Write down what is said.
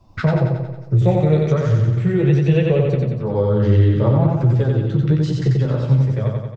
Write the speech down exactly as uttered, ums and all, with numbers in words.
Je sens que tu vois, je ne peux plus respirer correctement. Genre, euh, j'ai vraiment, je peux faire des toutes petites respirations, et cetera.